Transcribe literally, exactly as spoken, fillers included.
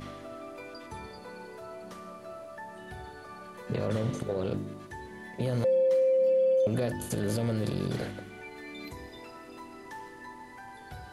يا رب ولا يا انا رجعت لزمن ال